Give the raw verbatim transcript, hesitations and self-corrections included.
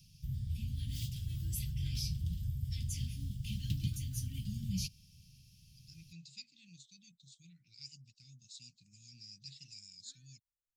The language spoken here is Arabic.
انا كنت فاكر ان استوديو التصوير العائد بتاعه بسيط، اللي هو انا داخل اصور